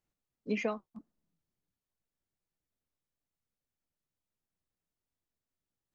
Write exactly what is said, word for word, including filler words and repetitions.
你说。